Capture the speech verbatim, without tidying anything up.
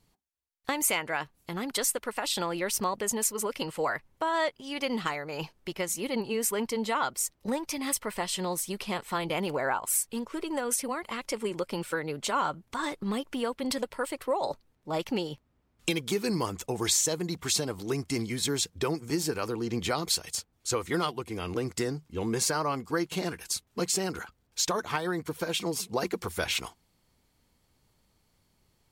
I'm Sandra, and I'm just the professional your small business was looking for. But you didn't hire me because you didn't use LinkedIn Jobs. LinkedIn has professionals you can't find anywhere else, including those who aren't actively looking for a new job, but might be open to the perfect role, like me. In a given month, over seventy percent of LinkedIn users don't visit other leading job sites. So if you're not looking on LinkedIn, you'll miss out on great candidates, like Sandra. Start hiring professionals like a professional.